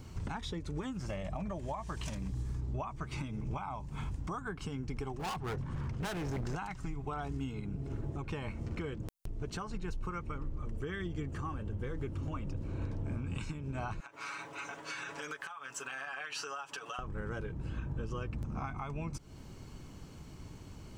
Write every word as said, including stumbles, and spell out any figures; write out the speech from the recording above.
Actually, it's Wednesday. I'm going to Whopper King. Whopper King. Wow. Burger King to get a Whopper. That is exactly what I mean. Okay, good. But Chelsea just put up a, a very good comment, a very good point in, in, uh, in the comments, and I actually laughed out loud when I read it. It's like, I, I won't...